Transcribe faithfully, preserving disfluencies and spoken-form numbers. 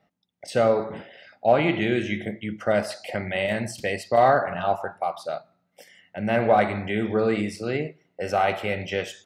So all you do is you can, you press Command Spacebar and Alfred pops up. And then what I can do really easily is I can just